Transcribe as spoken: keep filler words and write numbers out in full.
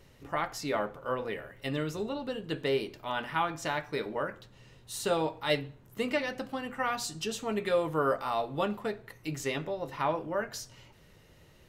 ProxyARP earlier, and there was a little bit of debate on how exactly it worked. So I think I got the point across. Just wanted to go over uh, one quick example of how it works.